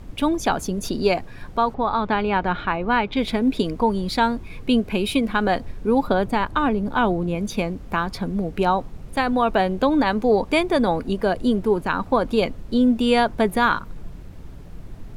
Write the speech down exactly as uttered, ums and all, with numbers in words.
中小型企业，包括澳大利亚的海外制成品供应商，并培训他们如何在二零二五年前达成目标。在墨尔本东南部 Dandenong 一个印度杂货店 India Bazaar。